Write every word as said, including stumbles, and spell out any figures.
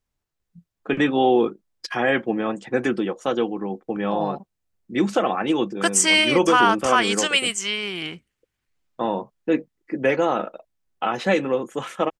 그리고 잘 보면 걔네들도 역사적으로 보면 어. 미국 사람 아니거든. 막 그치. 유럽에서 다, 온 다 사람이고 이러거든. 이주민이지. 어. 근데 그 내가 아시아인으로서